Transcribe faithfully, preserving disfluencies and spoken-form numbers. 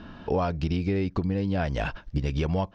wa ngiri igĩrĩ ikũmi na inyanya nginyagia mwaka